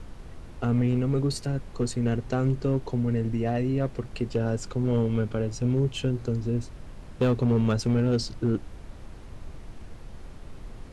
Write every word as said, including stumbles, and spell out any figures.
A mí no me gusta cocinar tanto como en el día a día porque ya es como me parece mucho, entonces tengo como más o menos